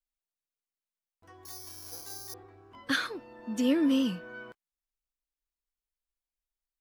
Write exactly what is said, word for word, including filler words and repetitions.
Oh, dear me.